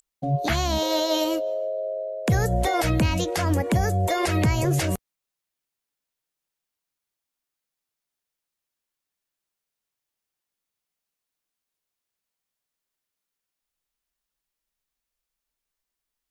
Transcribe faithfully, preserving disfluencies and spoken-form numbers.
Yeah, tutu, nadie como tutu, no hay un sus.